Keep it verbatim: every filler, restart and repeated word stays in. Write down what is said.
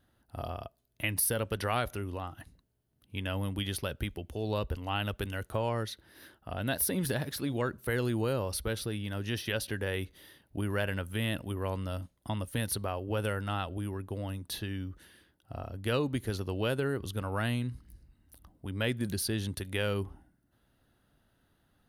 uh, and set up a drive-through line. You know, and we just let people pull up and line up in their cars. Uh, and that seems to actually work fairly well, especially, you know, just yesterday we were at an event. We were on the on the fence about whether or not we were going to uh, go because of the weather. It was going to rain. We made the decision to go.